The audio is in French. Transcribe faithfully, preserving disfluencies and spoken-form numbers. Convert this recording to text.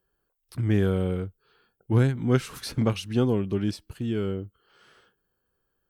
Mais euh, ouais, moi je trouve que ça marche bien dans, dans l'esprit. Euh,